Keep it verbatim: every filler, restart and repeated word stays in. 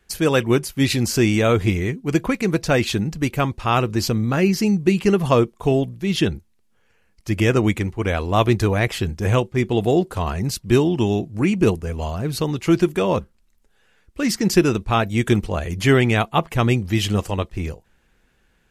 It's Phil Edwards, Vision C E O here, with a quick invitation to become part of this amazing beacon of hope called Vision. Together we can put our love into action to help people of all kinds build or rebuild their lives on the truth of God. Please consider the part you can play during our upcoming Vision-a-thon appeal.